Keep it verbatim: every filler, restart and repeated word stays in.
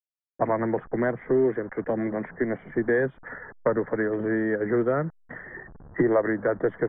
parlant amb els comerços i amb tothom doncs, qui necessités per oferir-los ajuda. I la veritat és que